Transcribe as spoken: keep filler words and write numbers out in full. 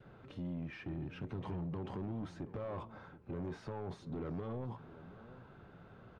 qui, chez chacun d'entre nous, sépare la naissance de la mort.